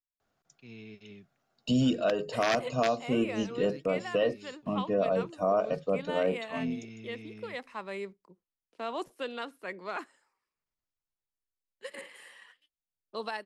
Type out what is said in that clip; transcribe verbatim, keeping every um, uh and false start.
Que Die Altartafel ايوه wiegt etwa المشكلة مش في sechs und der الحب نفسه، Altar etwa المشكلة drei Tonnen. يعني يا فيكو يا في حبايبكو، فبص لنفسك بقى. وبعد